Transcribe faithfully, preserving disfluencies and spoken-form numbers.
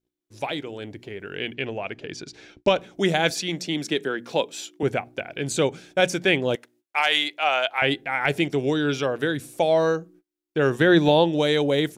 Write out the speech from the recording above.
vital indicator in, in a lot of cases. But we have seen teams get very close without that. And so that's the thing. Like, I uh, I I think the Warriors are very far, they're a very long way away